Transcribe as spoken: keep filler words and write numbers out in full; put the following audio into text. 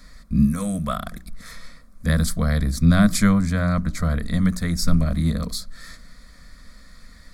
Nobody. That is why it is not your job to try to imitate somebody else.